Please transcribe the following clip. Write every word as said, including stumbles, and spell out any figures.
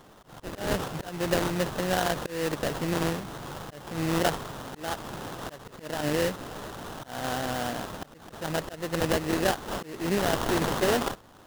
terus ambil dari minus tengah ke dekat sini, sini lah gelap, satu terang je. Uh, keselamatan dia kena jaga juga. Ini lah screen kita.